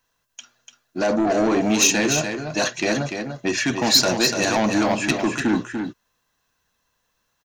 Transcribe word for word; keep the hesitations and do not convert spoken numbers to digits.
Laboureau et Michel, Derquenne, mais fut qu'on savait et rendu ensuite au culte.